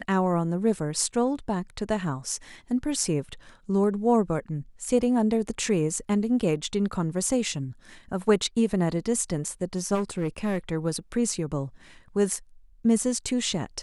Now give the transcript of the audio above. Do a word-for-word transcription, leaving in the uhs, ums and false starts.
hour on the river, strolled back to the house and perceived Lord Warburton sitting under the trees and engaged in conversation, of which even at a distance the desultory character was appreciable, with Missus Touchett,